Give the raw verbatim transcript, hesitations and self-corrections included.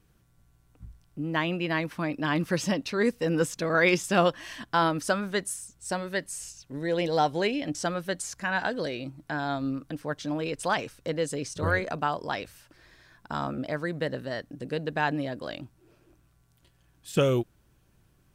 ninety-nine point nine percent truth in the story. So um, some of it's some of it's really lovely, and some of it's kind of ugly. Um, unfortunately, it's life. It is a story right. about life. Um, every bit of it, the good, the bad, and the ugly. So